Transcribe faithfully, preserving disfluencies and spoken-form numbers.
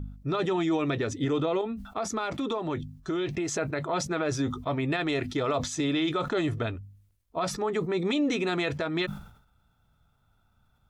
Nagyon jól megy az irodalom, azt már tudom, hogy költészetnek azt nevezzük, ami nem ér ki a lap széléig a könyvben. Azt mondjuk még mindig nem értem, miért...